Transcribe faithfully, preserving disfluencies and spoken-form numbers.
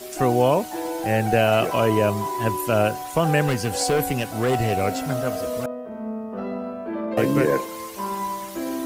for a while, and uh, I um, have uh, fond memories of surfing at Redhead. I just remember that was a great... Yeah. But,